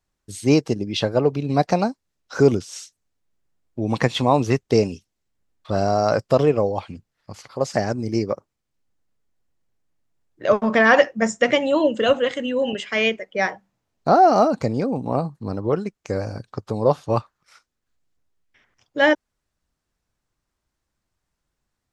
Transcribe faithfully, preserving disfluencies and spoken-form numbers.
الزيت اللي بيشغلوا بيه المكنه خلص، وما كانش معاهم زيت تاني، فاضطر يروحني. اصل خلاص هيقعدني ليه بقى؟ هو كان عادة، بس ده كان يوم في الاول وفي الاخر يوم مش حياتك يعني. اه اه كان يوم، اه ما انا بقول لك آه كنت مرفه. لا